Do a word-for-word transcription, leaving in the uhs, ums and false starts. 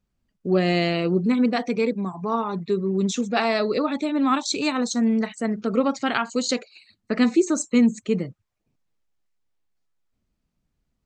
و... وبنعمل بقى تجارب مع بعض ونشوف بقى، واوعى تعمل معرفش ايه علشان لحسن التجربة تفرقع في وشك. فكان في سسبنس كده.